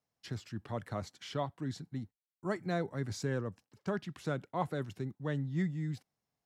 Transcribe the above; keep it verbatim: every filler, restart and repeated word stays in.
History Podcast shop recently. Right now, I have a sale of thirty percent off everything when you use